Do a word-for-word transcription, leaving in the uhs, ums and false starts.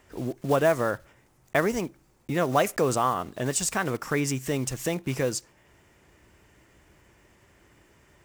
w- whatever, everything, you know, life goes on. And it's just kind of a crazy thing to think, because